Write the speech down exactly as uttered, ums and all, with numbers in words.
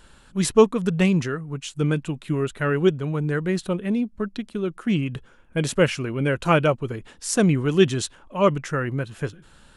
We spoke of the danger which the mental cures carry with them when they're based on any particular creed, and especially when they're tied up with a semi-religious, arbitrary metaphysics.